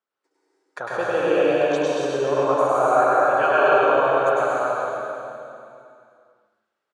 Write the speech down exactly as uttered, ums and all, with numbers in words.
Kafetegiaren istripu orba zaharrak dira gaur egun ez da.